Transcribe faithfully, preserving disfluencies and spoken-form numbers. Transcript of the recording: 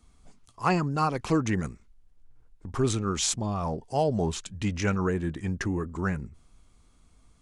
I am not a clergyman." The prisoner's smile almost degenerated into a grin.